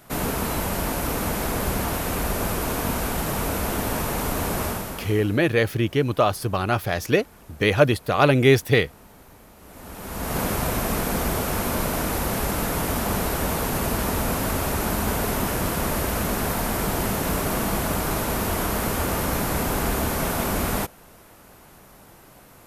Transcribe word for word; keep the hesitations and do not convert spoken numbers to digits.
کھیل میں ریفری کے متعصبانہ فیصلے بے حد اشتعال انگیز تھے۔